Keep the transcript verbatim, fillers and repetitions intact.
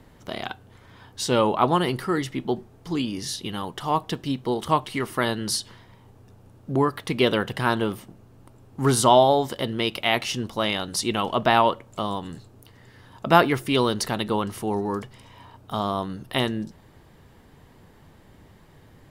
that. So I want to encourage people, please, you know, talk to people, talk to your friends, work together to kind of resolve and make action plans, you know, about um, about your feelings kind of going forward. Um, and